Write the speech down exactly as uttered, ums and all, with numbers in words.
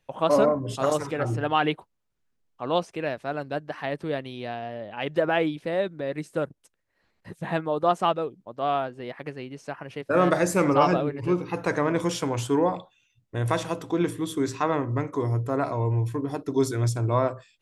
وخسر، اه مش خلاص احسن كده حل. السلام عليكم. خلاص كده فعلا بجد حياته يعني آه، هيبدأ بقى يفهم ريستارت. فاهم الموضوع صعب قوي، الموضوع زي حاجة زي دي الصراحة انا شايف دايما انها بحس لما الواحد صعبة قوي ان المفروض حتى كمان يخش مشروع، ما ينفعش يحط كل فلوسه ويسحبها من البنك ويحطها، لا هو المفروض يحط جزء مثلا اللي هو